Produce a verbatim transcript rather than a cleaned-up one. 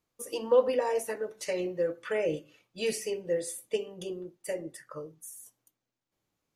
immobilize and obtain their prey using their stinging tentacles.